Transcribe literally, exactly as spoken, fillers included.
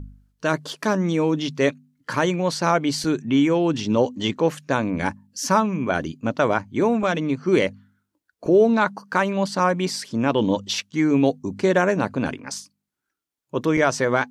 た期間に応じて介護サービス利用時の自己負担がさんわりまたはよんわりに増え、高額介護サービス費などの支給も受けられなくなります。お問い合わせは